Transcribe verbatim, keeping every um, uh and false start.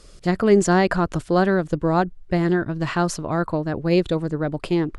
Jacqueline's eye caught the flutter of the broad banner of the House of Arkell that waved over the rebel camp.